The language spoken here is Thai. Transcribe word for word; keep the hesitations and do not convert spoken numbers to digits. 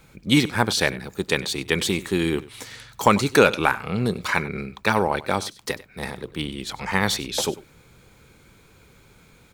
ยี่สิบห้าเปอร์เซ็นต์ ครับคือ Gen Z Gen Z คือคนที่เกิดหลังหนึ่งพันเก้าร้อยเก้าสิบเจ็ดนะฮะหรือปีสองพันห้าร้อยสี่สิบ